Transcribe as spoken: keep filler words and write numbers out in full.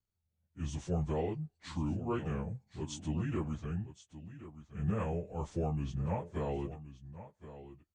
Is the form valid? True right now. Let's delete everything. Let's delete everything. And now our form is not valid. Form is not valid.